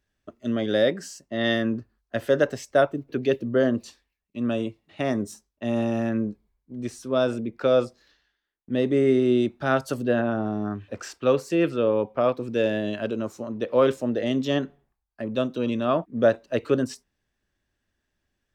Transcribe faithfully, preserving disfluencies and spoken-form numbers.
in my legs, and I felt that I started to get burnt in my hands, and this was because maybe parts of the explosives or part of the, I don't know, from the oil from the engine. I don't really know, but I couldn't